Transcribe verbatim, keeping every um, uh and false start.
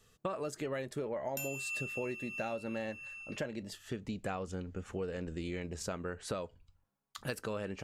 But let's get right into it. We're almost to forty-three thousand, man. I'm trying to get this fifty thousand before the end of the year in December. So let's go ahead and try